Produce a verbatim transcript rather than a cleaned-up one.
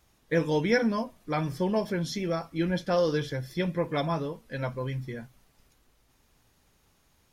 El gobierno lanzó una ofensiva y un estado de excepción proclamado en la provincia.